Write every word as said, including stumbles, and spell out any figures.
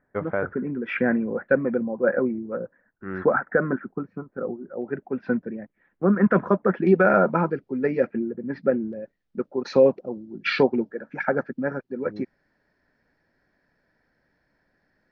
شوف نفسك هذا. في الانجليش يعني، واهتم بالموضوع قوي، و- امم سواء هتكمل في كول سنتر او او غير كول سنتر يعني. المهم انت مخطط لايه بقى بعد الكليه في ال- بالنسبه ل- للكورسات او الشغل وكده؟ في حاجه في دماغك دلوقتي؟